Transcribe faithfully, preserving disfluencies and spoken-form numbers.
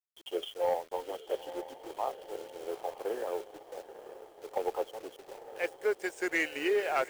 situation dans un statut de diplomate, je répondrai à aucune convocation de ce genre. Est-ce que ce serait lié à